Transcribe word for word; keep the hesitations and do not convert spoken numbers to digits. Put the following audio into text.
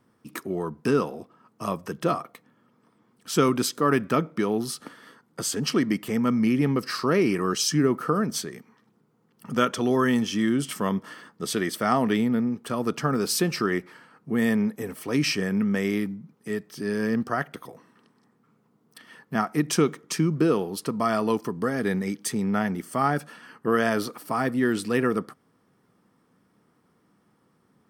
or bill of the duck. So discarded duck bills essentially became a medium of trade or pseudo-currency that Tellurians used from the city's founding until the turn of the century, when inflation made it uh, impractical. Now, it took two bills to buy a loaf of bread in eighteen ninety-five, whereas five years later, the